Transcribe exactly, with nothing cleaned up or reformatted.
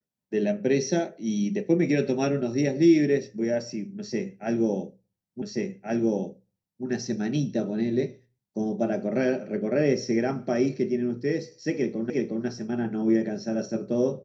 de la empresa y después me quiero tomar unos días libres, voy a ver si, no sé, algo, no sé, algo, una semanita, ponele, como para correr, recorrer ese gran país que tienen ustedes. Sé que con, que con una semana no voy a alcanzar a hacer todo,